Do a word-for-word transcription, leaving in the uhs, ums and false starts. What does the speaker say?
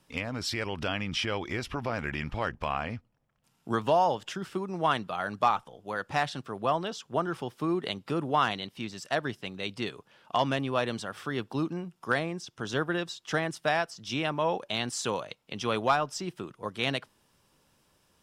And the Seattle Dining Show is provided in part by Revolve True Food and Wine Bar in Bothell, where a passion for wellness, wonderful food, and good wine infuses everything they do. All menu items are free of gluten, grains, preservatives, trans fats, G M O, and soy. Enjoy wild seafood, organic